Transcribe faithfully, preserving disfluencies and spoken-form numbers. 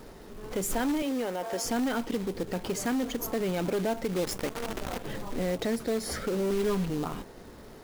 Te same imiona, te same atrybuty, takie same przedstawienia, brodaty gostek, często z chirurgii ma.